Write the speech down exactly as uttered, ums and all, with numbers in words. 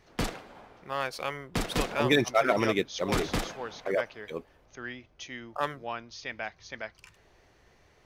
Nice. I'm still down. I'm getting shot. I'm, I'm gonna get. Swords. I'm gonna get. Swords. Come back here. Killed. Three, two, I'm... one. Stand back. Stand back.